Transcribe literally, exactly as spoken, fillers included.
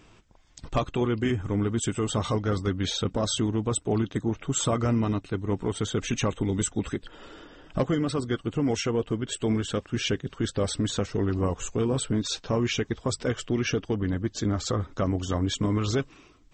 ფაქტორები, რომლებიც იწვევს ახალგაზრდების პასიურობას პოლიტიკურ თუ საგანმანათლებლო პროცესებში ჩართულობის კუთხით. აქვე იმასაც გეტყვით, რომ ორშაბათობით სტუმრისათვის შეკითხვის დასმის საშუალება აქვს ყველას, ვინც თავის შეკითხვას ტექსტური შეტყობინებით წინასწარ გამოგზავნის ნომერზე